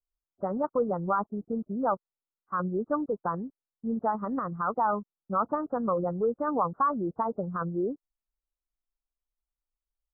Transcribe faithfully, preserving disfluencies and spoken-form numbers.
長一輩人話是算子肉，鹹魚中極品，現在很難考究，我相信無人會將黃花魚曬成鹹魚。